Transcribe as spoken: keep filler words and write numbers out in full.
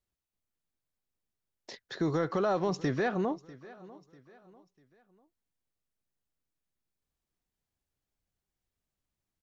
Parce que Coca-Cola avant c'était vert, non?